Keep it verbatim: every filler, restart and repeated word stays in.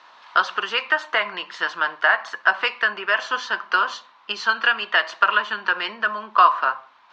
Els projectes tècnics esmentats afecten diversos sectors i són tramitats per l'Ajuntament de Moncofa.